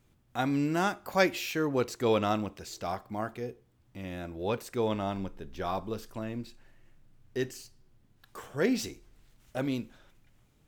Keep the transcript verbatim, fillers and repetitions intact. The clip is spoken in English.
I'm not quite sure what's going on with the stock market and what's going on with the jobless claims. It's crazy. I mean,